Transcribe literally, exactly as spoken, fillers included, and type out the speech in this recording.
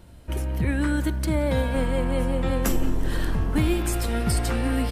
Through the day, weeks turns to